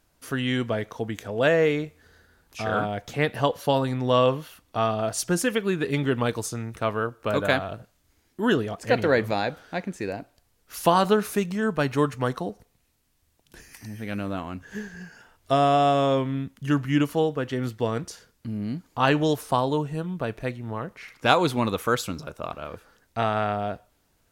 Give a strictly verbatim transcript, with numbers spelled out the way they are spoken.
for You by Colbie Caillat. Sure. Uh, Can't Help Falling in Love. Uh, specifically the Ingrid Michaelson cover, but okay. uh, really, it's got the right vibe. I can see that. Father Figure by George Michael. I don't think I know that one. Um, You're Beautiful by James Blunt. Mm-hmm. I Will Follow Him by Peggy March. That was one of the first ones I thought of. Uh,